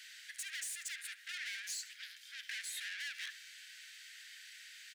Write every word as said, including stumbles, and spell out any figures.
这个市政府不能属于一个所谓的